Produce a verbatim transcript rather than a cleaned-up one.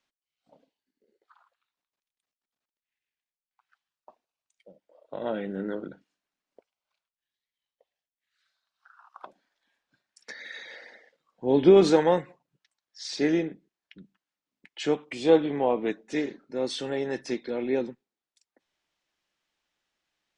Aynen öyle. Oldu o zaman. Selin, çok güzel bir muhabbetti. Daha sonra yine tekrarlayalım.